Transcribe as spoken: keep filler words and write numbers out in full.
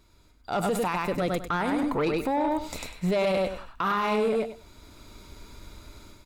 of the fact that, like, I'm grateful that I